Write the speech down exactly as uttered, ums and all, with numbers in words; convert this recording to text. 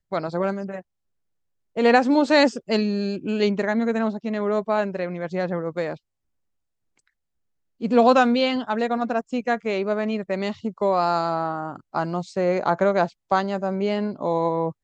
Bueno, seguramente. El Erasmus es el, el intercambio que tenemos aquí en Europa entre universidades europeas. Y luego también hablé con otra chica que iba a venir de México a, a no sé, a creo que a España también, o